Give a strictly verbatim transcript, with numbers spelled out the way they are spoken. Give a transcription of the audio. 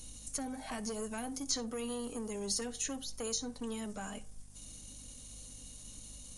Stan had the advantage of bringing in the reserve troops stationed nearby.